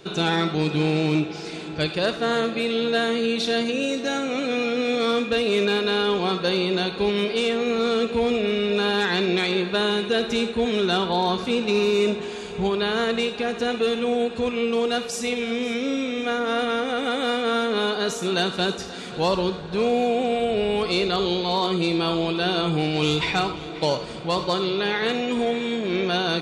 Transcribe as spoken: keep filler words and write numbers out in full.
تعبدون فكفى بالله شهيدا بيننا وبينكم إن كنا عن عبادتكم لغافلين هنالك تبلو كل نفس ما أسلفت وردوا إلى الله مولاهم الحق وضل عنهم ما